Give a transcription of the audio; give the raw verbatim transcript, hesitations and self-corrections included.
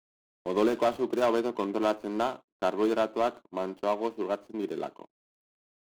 Odoleko azukrea hobeto kontrolatzen da karbohidratoak mantsoago xurgatzen direlako.